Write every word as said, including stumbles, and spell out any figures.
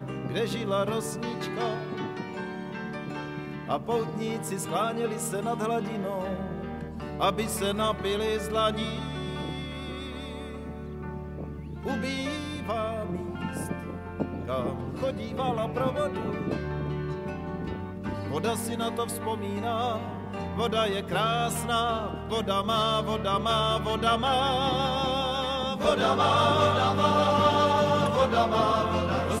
kde rosnička a poutníci skláněli se nad hladinou, aby se napili z dlaní. Ubývá míst, kam chodívala pro vodu, voda si na to vzpomíná, voda je krásná, voda má, voda má, voda má, voda má, voda má, voda má, voda